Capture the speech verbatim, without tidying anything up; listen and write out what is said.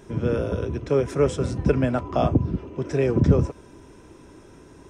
قلتو فروسو زدر مينقا وتري وتلوث